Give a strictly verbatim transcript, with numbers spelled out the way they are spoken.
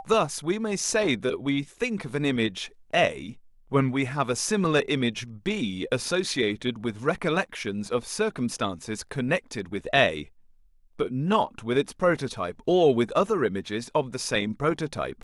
Thus, we may say that we think of an image A when we have a similar image B associated with recollections of circumstances connected with A, but not with its prototype or with other images of the same prototype.